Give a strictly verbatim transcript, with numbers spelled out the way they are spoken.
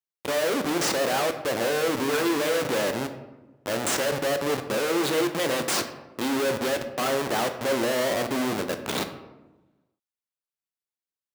So he set out the whole weary way again, and said that with those eight minutes he would yet find out the law of the universe.